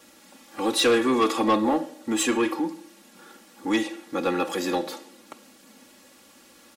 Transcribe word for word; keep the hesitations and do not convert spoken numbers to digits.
Retirez-vous votre amendement, monsieur Bricout? Oui, madame la présidente.